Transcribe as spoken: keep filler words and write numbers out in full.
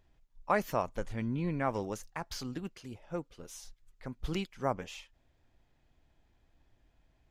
I thought that her new novel was absolutely hopeless, complete rubbish.